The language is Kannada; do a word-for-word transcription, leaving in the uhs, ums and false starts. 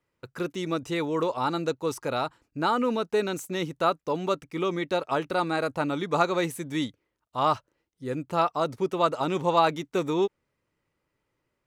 ಪ್ರಕೃತಿ ಮಧ್ಯೆ ಓಡೋ ಆನಂದಕ್ಕೋಸ್ಕರ ನಾನು ಮತ್ತೆ ನನ್ ಸ್ನೇಹಿತ ತೊಂಬತ್ತ್ ಕಿಲೋಮೀಟರ್ ಅಲ್ಟ್ರಾ ಮ್ಯಾರಥಾನಲ್ಲಿ ಭಾಗವಹಿಸಿದ್ವಿ. ಆಹ್! ಎಂಥ ಅದ್ಭುತ್ವಾದ್ ಅನುಭವ ಆಗಿತ್ತದು!